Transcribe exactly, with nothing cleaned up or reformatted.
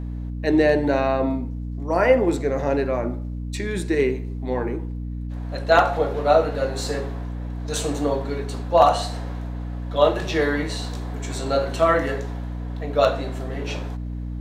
And then um, Ryan was going to hunt it on Tuesday morning. At that point, what I would have done is said, this one's no good, it's a bust. Gone to Jerry's, which was another target, and got the information.